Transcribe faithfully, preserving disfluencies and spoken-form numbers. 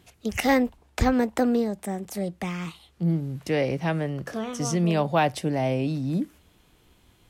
你看他们都没有长嘴巴。嗯，对，他们只是没有画出来而已。